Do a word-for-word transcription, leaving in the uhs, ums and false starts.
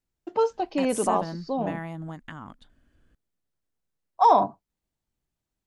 파스타 At 케이크도 seven, 나왔었어. Marion went out. 어,